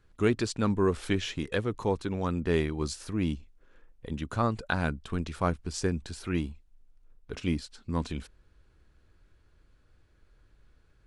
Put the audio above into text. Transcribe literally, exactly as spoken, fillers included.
Greatest number of fish he ever caught in one day was three, and you can't add twenty-five percent to three. At least, not in